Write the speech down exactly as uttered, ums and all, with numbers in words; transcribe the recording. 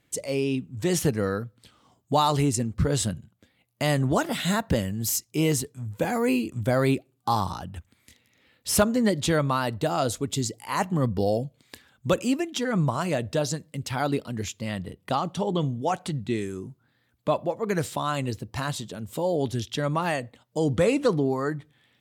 a visitor while he's in prison. And what happens is very, very odd. Something that Jeremiah does, which is admirable, but even Jeremiah doesn't entirely understand it. God told him what to do, but what we're going to find as the passage unfolds is Jeremiah obeyed the Lord